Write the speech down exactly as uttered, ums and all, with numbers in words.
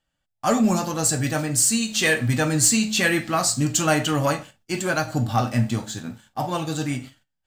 আৰু মোৰ হাতত আছে vitamin C vitamin C cherry plus নিউট্ৰেলাইটৰ হয় এটো এটা খুব ভাল এন্টিঅক্সিডেন্ট আপোনালোকে যদি